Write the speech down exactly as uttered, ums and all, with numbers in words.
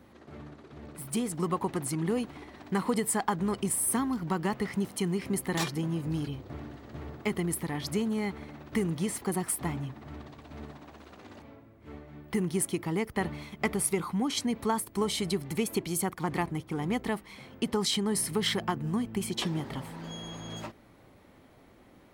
Здесь, глубоко под землей, находится одно из самых богатых нефтяных месторождений в мире. Это месторождение Тенгиз в Казахстане. Тенгизский коллектор – это сверхмощный пласт площадью в двести пятьдесят квадратных километров и толщиной свыше одной тысячи метров.